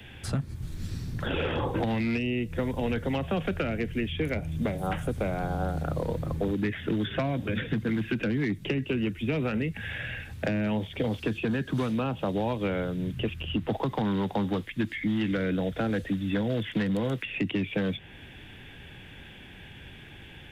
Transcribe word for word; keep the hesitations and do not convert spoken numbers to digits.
Ça? On est comme on a commencé en fait à réfléchir à ben en fait à, au, au sort de, de M. Thériault il y a quelques il y a plusieurs années. Euh, on, se, on se questionnait tout bonnement à savoir euh, qu'est-ce qui pourquoi qu'on qu'on le voit plus depuis le, longtemps à la télévision, au cinéma, puis c'est que c'est un